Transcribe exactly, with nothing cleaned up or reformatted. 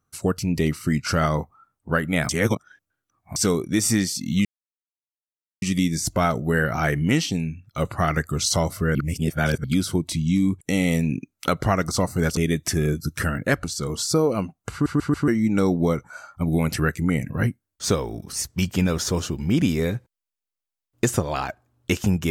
fourteen day free trial right now. So this is usually the spot where I mention a product or software, making it that is useful to you, and a product or software that's related to the current episode. So I'm pretty sure you know what I'm going to recommend, right? So speaking of social media, it's a lot. It can get